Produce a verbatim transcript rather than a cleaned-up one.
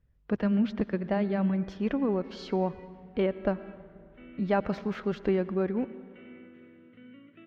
Потому что когда я монтировала все это, я послушала, что я говорю,